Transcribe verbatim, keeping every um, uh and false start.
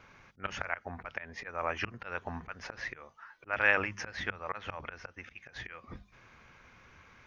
No serà competència de la Junta de Compensació la realització de les obres d'edificació.